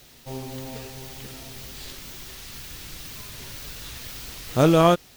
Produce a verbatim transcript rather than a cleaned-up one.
هل